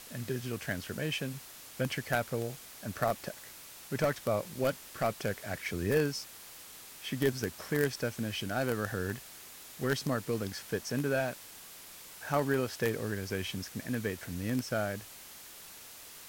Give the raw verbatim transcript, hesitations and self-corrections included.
and digital transformation, venture capital, and prop tech. We talked about what prop tech actually is. She gives the clearest definition I've ever heard, where smart buildings fits into that, how real estate organizations can innovate from the inside,